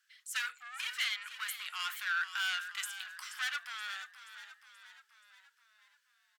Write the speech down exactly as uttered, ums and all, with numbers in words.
So Niven was the author of this incredible